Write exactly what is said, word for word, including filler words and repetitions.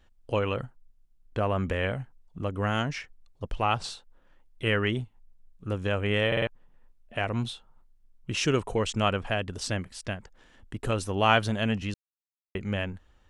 Euler, D'Alembert, Lagrange, Laplace, Airy, Leverrier, atoms. We should, of course, not have had to the same extent, because the lives and energies of great men